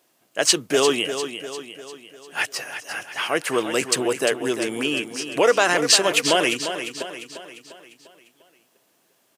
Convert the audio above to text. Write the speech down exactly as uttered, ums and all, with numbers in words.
That's a billion. That's a billion. That's a billion. That's a, that's hard to relate to what that really means. What about having so much money